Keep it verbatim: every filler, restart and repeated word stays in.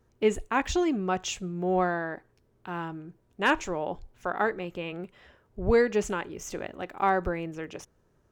is actually much more um, natural for art making. We're just not used to it. Like our brains are just